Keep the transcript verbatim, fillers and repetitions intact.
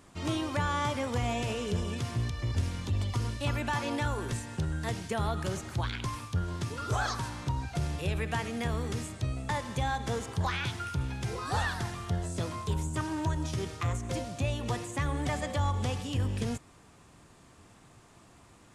me right away. Everybody knows a dog goes quack. Everybody knows a dog goes quack. So if someone should ask today, what sound does a dog make, you can